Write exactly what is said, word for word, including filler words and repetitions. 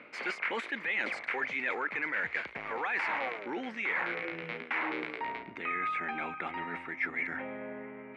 most advanced four G network in America. Verizon, rule the air. There's her note on the refrigerator.